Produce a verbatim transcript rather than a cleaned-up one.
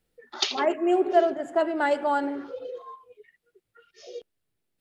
Mic mute करो जिसका भी माइक ऑन है।